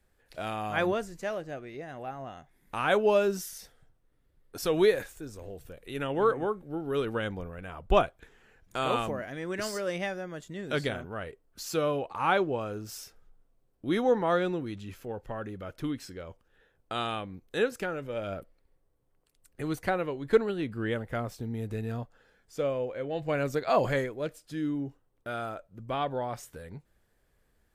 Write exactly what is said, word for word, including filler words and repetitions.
Um, I was a Teletubby, yeah, Lala. I was. So we. This is the whole thing. You know, we're we're we're really rambling right now, but um, go for it. I mean, we don't really have that much news. Again, so. right? So I was. We were Mario and Luigi for a party about two weeks ago, um, and it was kind of a. It was kind of a. We couldn't really agree on a costume, me and Danielle. So at one point, I was like, "Oh, hey, let's do uh, the Bob Ross thing."